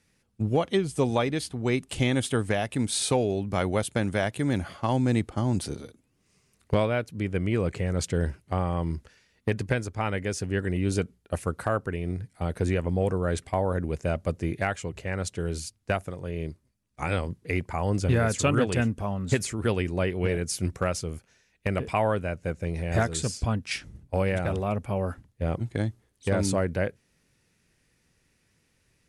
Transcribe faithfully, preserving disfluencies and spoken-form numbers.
What is the lightest weight canister vacuum sold by West Bend Vacuum, and how many pounds is it? Well, that'd be the Miele canister. Um, it depends upon, I guess, if you're going to use it for carpeting, because uh, you have a motorized power head with that, but the actual canister is definitely, I don't know, eight pounds. I yeah, mean, it's, it's under really, ten pounds. It's really lightweight. It's impressive. And the power that that thing has packs is... a punch. Oh, yeah. It's got a lot of power. Yeah. Okay. So yeah, so I... Di-